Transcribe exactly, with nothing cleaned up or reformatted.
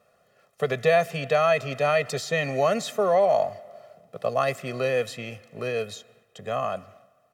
For the death he died, he died to sin once for all, but the life he lives, he lives to God.